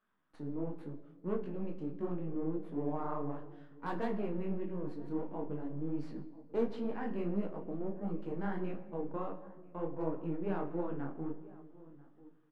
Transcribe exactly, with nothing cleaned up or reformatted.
n'otu ruo kilomita itoolu na otu awa. Agaghị enwe mmiri ozuzo ọbụla n'izu. Echi a ga-enwe okpomọkụ nke naanị ọgọ iri abụọ na